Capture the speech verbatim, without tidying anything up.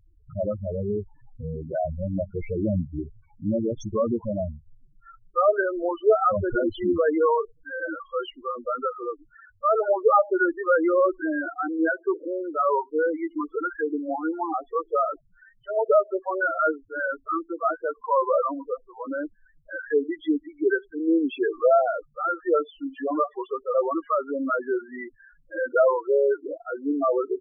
کارا کارای درمان و خوشایندی دیگه. اینا باید چیکار بکنن؟ بله موضوع افزایشی و یا خواهش می‌کنم بنده خدا. بله موضوع افزایشی و یا امنیت اون در واقع یک مسئله خیلی مهم و حساس است که متاسفانه از سمت بعضی از کاربران متاسفانه خیلی جدی گرفته نمیشه و بعضی از سوژه‌ها و فرصت طلبان فضای مجازی در واقع از این موارد